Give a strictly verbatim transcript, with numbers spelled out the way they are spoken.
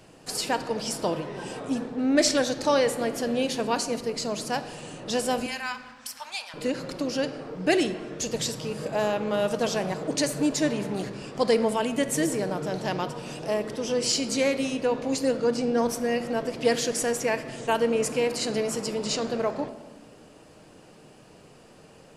świadkom historii. I myślę, że to jest najcenniejsze właśnie w tej książce, że zawiera wspomnienia tych, którzy byli przy tych wszystkich um, wydarzeniach, uczestniczyli w nich, podejmowali decyzje na ten temat, e, którzy siedzieli do późnych godzin nocnych na tych pierwszych sesjach Rady Miejskiej w tysiąc dziewięćset dziewięćdziesiątym roku.